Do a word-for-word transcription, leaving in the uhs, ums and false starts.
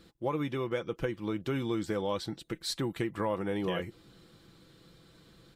What do we do about the people who do lose their licence but still keep driving anyway? Yeah.